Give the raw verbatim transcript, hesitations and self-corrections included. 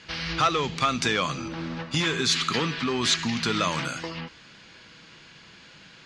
Hallo Pantheon, hier ist grundlos gute Laune.